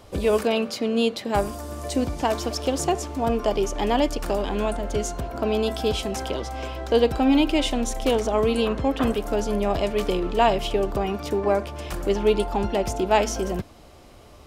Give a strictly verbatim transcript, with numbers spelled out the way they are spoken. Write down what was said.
You're going to need to have two types of skill sets, one that is analytical and one that is communication skills. So the communication skills are really important because in your everyday life you're going to work with really complex devices. And